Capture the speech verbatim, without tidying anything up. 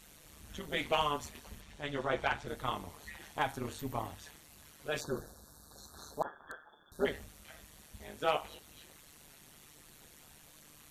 Two big bombs, and you're right back to the combo after those two bombs. Let's do it. One, three. Hands up.